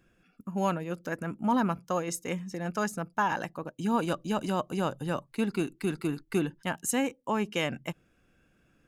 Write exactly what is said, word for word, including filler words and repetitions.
huono juttu, että ne molemmat toisti sinne toistensa päälle koko joo, joo, joo, joo, joo, joo, kyllä, kyllä, kyllä, kyllä, kyllä. Ja se ei oikein